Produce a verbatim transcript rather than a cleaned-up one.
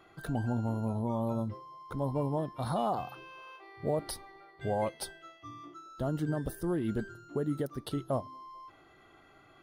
Come on, come on, come on, come on, come on, come on, come on. Aha! What? What? Dungeon number three, but where do you get the key? Oh.